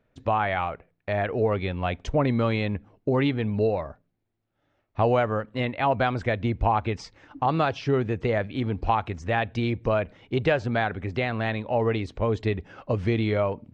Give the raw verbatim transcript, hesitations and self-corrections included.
buyout at Oregon, like twenty million dollars or even more. However, and Alabama's got deep pockets. I'm not sure that they have even pockets that deep, but it doesn't matter because Dan Lanning already has posted a video